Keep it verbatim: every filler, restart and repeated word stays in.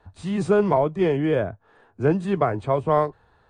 机身毛电月，人机板桥窗。